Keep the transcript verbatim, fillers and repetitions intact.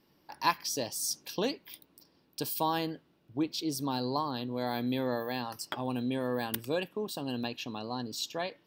access click, define which is my line where I mirror around. I want to mirror around vertical, so I'm going to make sure my line is straight.